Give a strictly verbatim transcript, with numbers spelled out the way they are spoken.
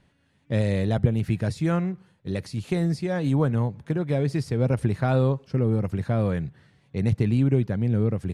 eh, la planificación, la exigencia, y bueno, creo que a veces se ve reflejado, yo lo veo reflejado en, en este libro y también lo veo reflejado